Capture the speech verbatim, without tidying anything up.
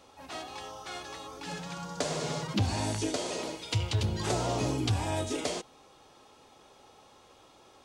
Magic, oh magic.